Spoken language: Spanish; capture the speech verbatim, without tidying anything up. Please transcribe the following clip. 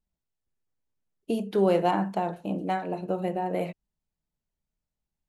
Y tu edad al final, las dos edades.